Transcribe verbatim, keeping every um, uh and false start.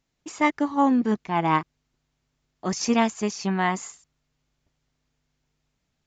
対策本部からお知らせします。